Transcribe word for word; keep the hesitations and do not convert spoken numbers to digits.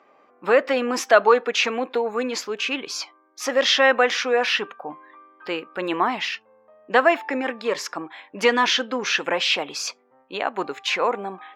В этой мы с тобой почему-то, увы, не случились, совершая большую ошибку. Ты понимаешь? Давай в Камергерском, где наши души вращались. Я буду в черном,